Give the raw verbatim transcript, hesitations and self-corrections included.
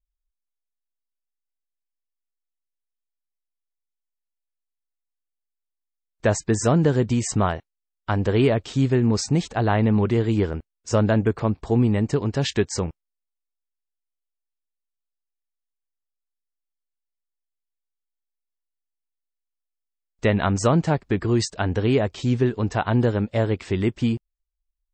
Das Besondere diesmal: Andrea Kiewel muss nicht alleine moderieren, sondern bekommt prominente Unterstützung. Denn am Sonntag begrüßt Andrea Kiewel unter anderem Eric Philippi,